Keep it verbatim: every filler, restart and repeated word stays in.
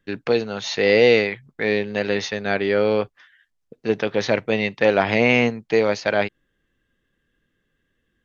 Pues no sé, en el escenario le toca estar pendiente de la gente, va a estar ahí